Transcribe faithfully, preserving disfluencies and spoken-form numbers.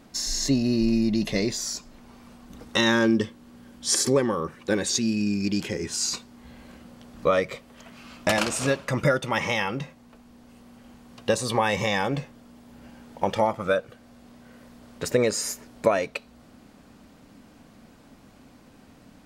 C D case and slimmer than a C D case. Like, and this is it compared to my hand. This is my hand on top of it. This thing is like